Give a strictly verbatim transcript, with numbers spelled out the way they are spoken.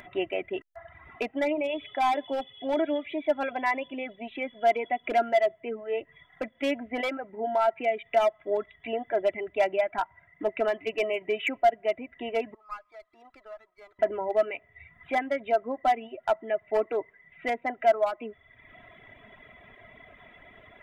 किए गए थे। इतना ही नहीं, इस कार को पूर्ण रूप से सफल बनाने के लिए विशेष वरीयता क्रम में रखते हुए प्रत्येक जिले में भूमाफिया स्टाफ फोर्स टीम का गठन किया गया था। मुख्यमंत्री के निर्देशों पर गठित की गई भूमाफिया टीम के द्वारा जनपद महोबा में चंद जगहों पर ही अपना फोटो सेशन करवाती